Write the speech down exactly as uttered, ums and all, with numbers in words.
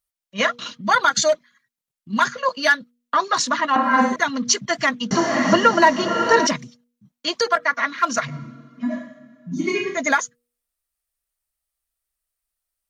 Ya, bermaksud makhluk yang Allah Subhanahu wa taala sedang menciptakan itu belum lagi terjadi. Itu perkataan Hamzah. Jadi kita jelas